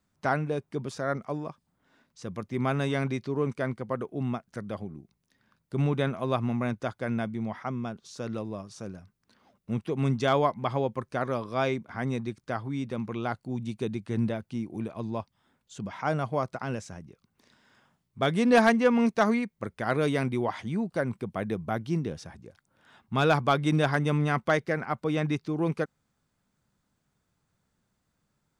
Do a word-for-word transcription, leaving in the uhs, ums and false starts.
tanda kebesaran Allah seperti mana yang diturunkan kepada umat terdahulu. Kemudian Allah memerintahkan Nabi Muhammad sallallahu alaihi wasallam untuk menjawab bahawa perkara ghaib hanya diketahui dan berlaku jika dikehendaki oleh Allah Subhanahu wa taala sahaja. Baginda hanya mengetahui perkara yang diwahyukan kepada baginda sahaja. Malah baginda hanya menyampaikan apa yang diturunkan